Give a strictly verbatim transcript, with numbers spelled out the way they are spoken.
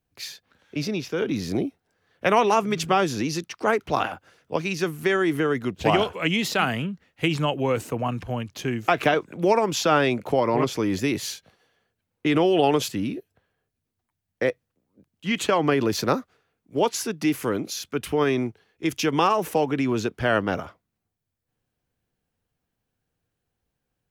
He's in his thirties, isn't he? And I love Mitch Moses. He's a great player. Like, he's a very, very good player. So you're, are you saying he's not worth the one point two? Okay, what I'm saying, quite honestly, is this. In all honesty, you tell me, listener, what's the difference between if Jamal Fogarty was at Parramatta?